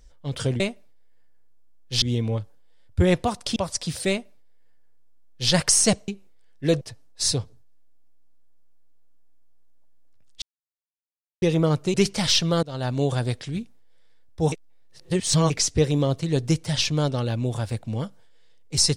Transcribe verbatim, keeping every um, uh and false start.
entre lui, lui et moi. Peu importe qui importe ce qu'il fait, j'accepte le ça. J'ai expérimenté le détachement dans l'amour avec lui pour sans expérimenter le détachement dans l'amour avec moi. Et c'est